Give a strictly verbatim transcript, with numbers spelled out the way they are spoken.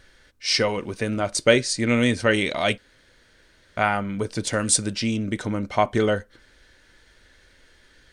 show it within that space. You know what I mean? It's very, I, um, with the terms of the gene becoming popular,